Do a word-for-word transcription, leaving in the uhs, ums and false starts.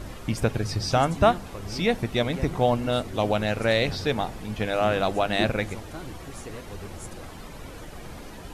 Vista trecentosessanta, sì, effettivamente con la One R S, ma in generale la One R che